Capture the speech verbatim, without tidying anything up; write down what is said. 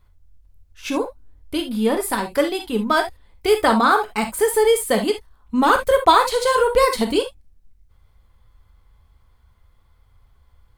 શું તે ગિયર સાયકલની કિંમત તે તમામ એક્સેસરીઝ સહિત માત્ર પાંચ હજાર રૂપિયા જ હતી?